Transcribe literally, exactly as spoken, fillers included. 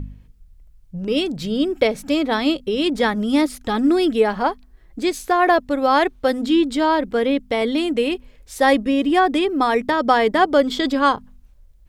में जीन टैस्टें राहें एह् जान्नियै सटन्न होई गेआ हा जे साढ़ा परोआर पं'जी ज्हार ब'रे पैह्लें दे साइबेरिया दे माल्टा बाय दा बंशज हा।